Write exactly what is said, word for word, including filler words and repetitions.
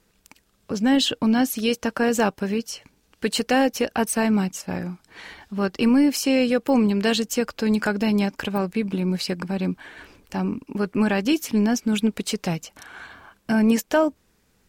Знаешь, у нас есть такая заповедь — почитать отца и мать свою. Вот. И мы все ее помним, даже те, кто никогда не открывал Библию, мы все говорим, там, вот мы родители, нас нужно почитать. Не стал